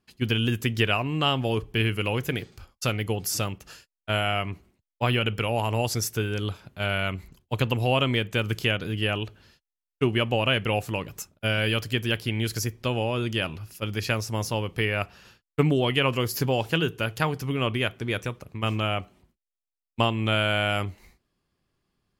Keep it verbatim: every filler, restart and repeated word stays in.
gjorde det lite grann när han var uppe i huvudlaget i N I P. Sen i Godsent. Uh, och han gör det bra. Han har sin stil. Uh, och att de har en mer dedikerad I G L tror jag bara är bra för laget. Uh, jag tycker inte Jakinho ska sitta och vara I G L. För det känns som hans A V P-förmågor har dragits tillbaka lite. Kanske inte på grund av det, det vet jag inte. Men uh, man... Uh,